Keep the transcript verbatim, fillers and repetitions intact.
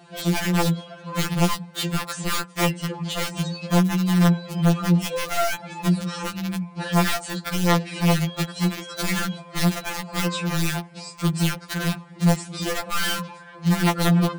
Студентка,